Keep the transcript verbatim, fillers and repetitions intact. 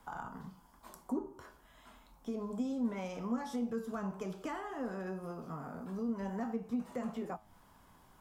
euh, coupe, qui me dit « mais moi j'ai besoin de quelqu'un, euh, vous n'avez plus de teinture ».